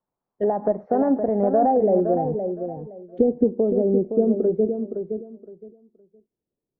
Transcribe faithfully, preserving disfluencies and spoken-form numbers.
La persona emprenedora i la idea. Què suposa iniciar un projecte?